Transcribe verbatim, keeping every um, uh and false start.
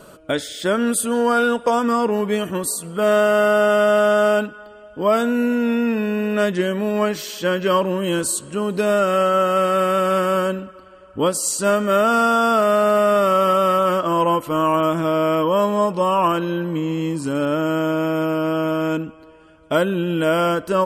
الشمس والقمر بحسبان والنجم والشجر يسجدان والسماء رفعها ووضع الميزان ألا